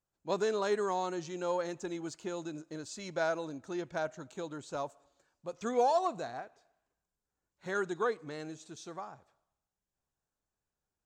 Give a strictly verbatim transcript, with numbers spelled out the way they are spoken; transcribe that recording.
Well, then later on, as you know, Antony was killed in, in a sea battle and Cleopatra killed herself. But through all of that, Herod the Great managed to survive.